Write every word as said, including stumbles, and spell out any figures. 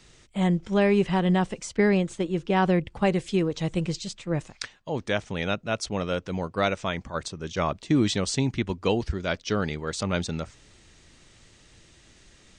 And Blair, you've had enough experience that you've gathered quite a few, which I think is just terrific. Oh, definitely. And that, that's one of the, the more gratifying parts of the job, too, is, you know, seeing people go through that journey where sometimes in the